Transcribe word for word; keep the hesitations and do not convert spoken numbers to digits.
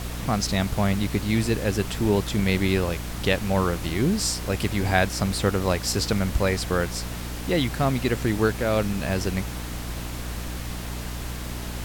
on standpoint, you could use it as a tool to maybe like get more reviews. Like if you had some sort of like system in place where it's, yeah, you come, you get a free workout, and as an